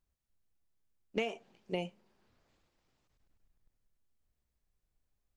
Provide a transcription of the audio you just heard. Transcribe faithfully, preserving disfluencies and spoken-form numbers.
네, 네.